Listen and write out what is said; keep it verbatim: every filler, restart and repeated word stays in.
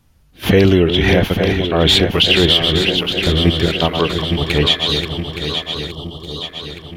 Failure to have a R C frustration can lead to a number of complications.